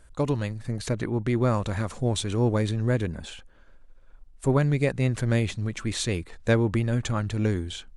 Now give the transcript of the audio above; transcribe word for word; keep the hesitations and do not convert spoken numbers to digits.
Godalming thinks that it would be well to have horses always in readiness, for when we get the information which we seek, there will be no time to lose.